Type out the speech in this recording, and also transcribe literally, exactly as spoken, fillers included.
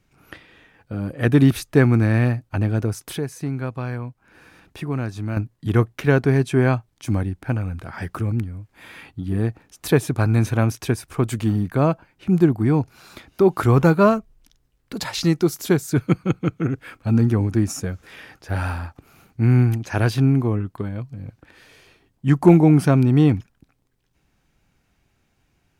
어, 애들 입시 때문에 아내가 더 스트레스인가 봐요. 피곤하지만 이렇게라도 해줘야 주말이 편안합니다. 아이, 그럼요. 이게 스트레스 받는 사람 스트레스 풀어주기가 힘들고요. 또 그러다가 또 자신이 또 스트레스 받는 경우도 있어요. 자, 음, 잘하시는 걸 거예요. 예. 육공공삼 님이